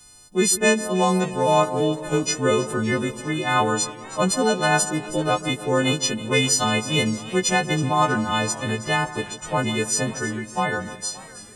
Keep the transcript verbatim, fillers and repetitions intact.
We spent along the broad old coach road for nearly three hours, until at last we pulled up before an ancient wayside inn which had been modernized and adapted to twentieth century requirements.